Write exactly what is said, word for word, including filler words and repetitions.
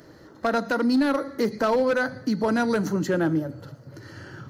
para terminar esta obra y ponerla en funcionamiento.